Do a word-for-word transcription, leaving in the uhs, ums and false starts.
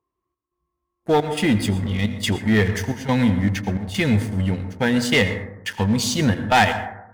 光绪九年九月出生于重庆府永川县城西门外。